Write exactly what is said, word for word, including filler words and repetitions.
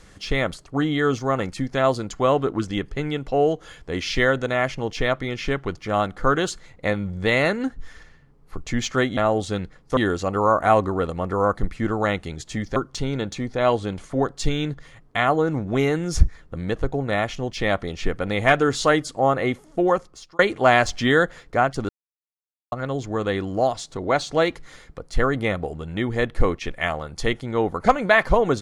Champs three years running. two thousand twelve, it was the opinion poll. They shared the national championship with John Curtis, and then for two straight years under our algorithm, under our computer rankings, two thousand thirteen and two thousand fourteen, Allen wins the mythical national championship. And they had their sights on a fourth straight last year, got to the finals where they lost to Westlake, but Terry Gamble, the new head coach at Allen, taking over. Coming back home as